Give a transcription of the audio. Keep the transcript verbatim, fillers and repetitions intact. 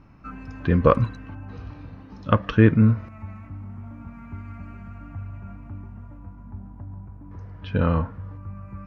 Den Button. Abtreten. Tja.